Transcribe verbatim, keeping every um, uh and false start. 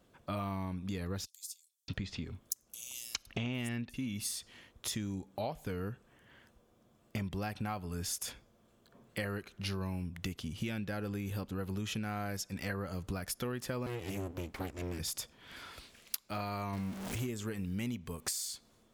Um, yeah, rest in peace to you. And peace to author and black novelist Eric Jerome Dickey. He undoubtedly helped revolutionize an era of black storytelling, and he will be greatly missed. Um, he has written many books